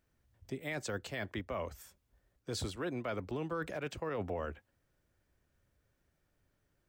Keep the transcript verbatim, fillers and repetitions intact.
The answer can't be both. This was written by the Bloomberg editorial board.